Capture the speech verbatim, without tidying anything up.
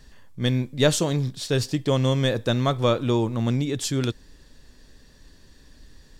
Men jeg så en statistik, der var noget med, at Danmark var, lå nummer niogtyve eller